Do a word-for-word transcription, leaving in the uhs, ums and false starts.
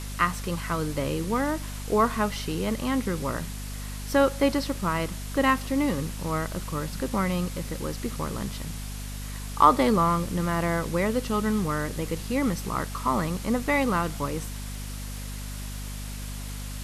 asking how they were or how she and Andrew were. So they just replied, "Good afternoon," or, of course, "Good morning" if it was before luncheon. All day long, no matter where the children were, they could hear Miss Lark calling in a very loud voice,